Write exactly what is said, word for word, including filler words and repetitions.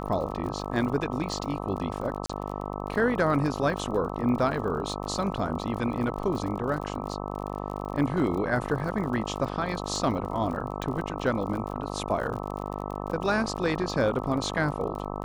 qualities, and with at least equal defects, carried on his life's work in diverse, sometimes even in opposing directions, and who, after having reached the highest summit of honor to which a gentleman could aspire, at last laid his head upon a scaffold,